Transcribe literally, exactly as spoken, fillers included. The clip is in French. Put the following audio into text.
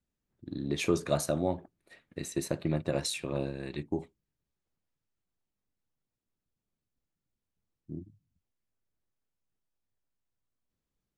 les choses grâce à moi. Et c'est ça qui m'intéresse sur euh, les cours.